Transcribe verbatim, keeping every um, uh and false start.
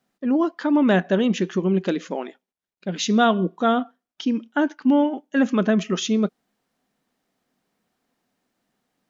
אלו רק כמה מאתרים שקשורים לקליפורניה. הרשימה ארוכה כמעט כמו אלף מאתיים שלושים